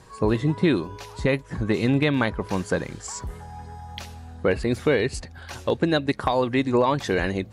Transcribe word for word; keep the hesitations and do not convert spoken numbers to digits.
Solution two. Check the in-game microphone settings. First things first, open up the Call of Duty launcher and hit